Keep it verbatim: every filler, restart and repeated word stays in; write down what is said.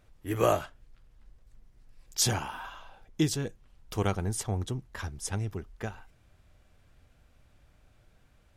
이봐. 자, 이제 돌아가는 상황 좀 감상해볼까?